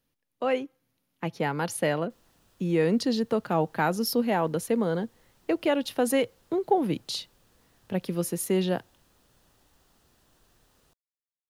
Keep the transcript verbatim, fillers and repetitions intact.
Oi, aqui é a Marcela e antes de tocar o caso surreal da semana, eu quero te fazer um convite para que você seja